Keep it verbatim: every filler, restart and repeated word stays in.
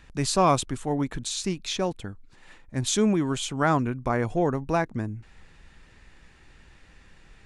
They saw us before we could seek shelter, and soon we were surrounded by a horde of black men.